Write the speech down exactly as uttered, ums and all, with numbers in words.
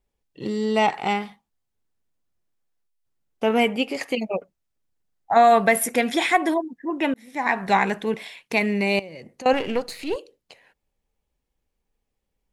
لا. طب هديك اختيارات. اه بس كان في حد هو المفروض جنب فيفي عبده على طول. كان آه، طارق لطفي